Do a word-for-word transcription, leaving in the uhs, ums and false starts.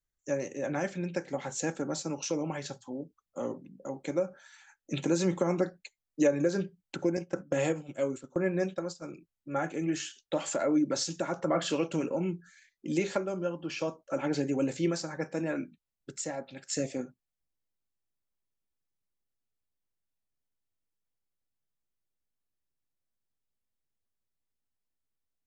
يعني انا عارف ان انت لو هتسافر مثلا، وخصوصا لو هم هيسافروك او او كده، انت لازم يكون عندك، يعني لازم تكون انت باهرهم قوي. فكون ان انت مثلا معاك انجلش تحفه قوي، بس انت حتى معاك لغتهم الام، ليه خلاهم ياخدوا شوت على حاجه زي دي؟ ولا في مثلا حاجات تانية بتساعد انك تسافر؟